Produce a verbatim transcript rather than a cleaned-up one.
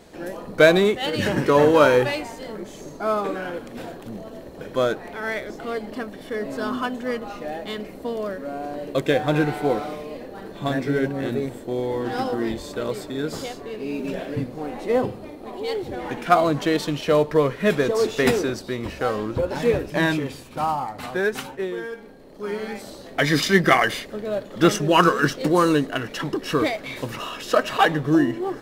Benny, Benny, go away. Oh, right. But... Alright, record temperature. It's one hundred four. Okay, one hundred four. one hundred four degrees Celsius. eighty-three point two. The Kyle and Jason show prohibits faces being showed. And this is... Please. As you see, guys, this water is boiling at a temperature of such high degree